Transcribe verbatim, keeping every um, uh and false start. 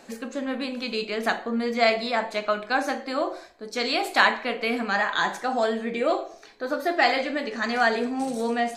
Description में भी इनकी डिटेल्स आपको मिल जाएगी, आप चेकआउट कर सकते हो। तो चलिए स्टार्ट करते हैं हमारा आज का हॉल वीडियो। तो सबसे पहले जो मैं दिखाने वाली हूँ वो मैं